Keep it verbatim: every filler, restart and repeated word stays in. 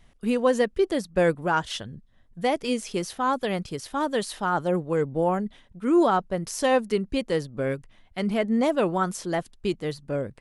He was a Petersburg Russian. That is, his father and his father's father were born, grew up and served in Petersburg, and had never once left Petersburg.